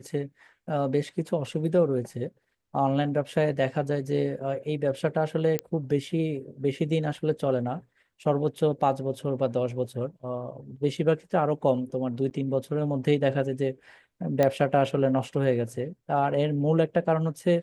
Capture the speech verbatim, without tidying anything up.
রয়েছে, আহ, বেশ কিছু অসুবিধাও রয়েছে। অনলাইন ব্যবসায় দেখা যায় যে আহ, এই ব্যবসাটা আসলে খুব বেশি বেশি দিন আসলে চলে না, সর্বোচ্চ পাঁচ বছর বা দশ বছর। আহ, বেশিরভাগ ক্ষেত্রে আরো কম, তোমার দুই তিন বছরের মধ্যেই দেখা যায় যে ব্যবসাটা আসলে নষ্ট হয়ে গেছে। আর এর মূল একটা কারণ হচ্ছে